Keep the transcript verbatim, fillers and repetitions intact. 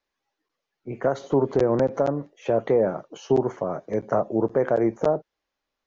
Ikasturte honetan xakea, surfa eta urpekaritza praktikatu dituzte.